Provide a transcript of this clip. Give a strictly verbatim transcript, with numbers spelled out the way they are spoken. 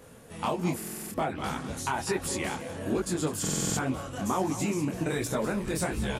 Audi Palma, Asepsia, Watches of Sun, Maui Gym, Restaurante Sanja.